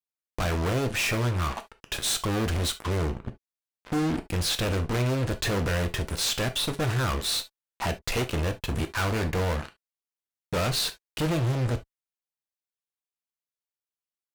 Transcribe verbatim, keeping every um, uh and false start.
by way of showing up to scold his groom, who, instead of bringing the tilbury to the steps of the house, had taken it to the outer door, thus giving him the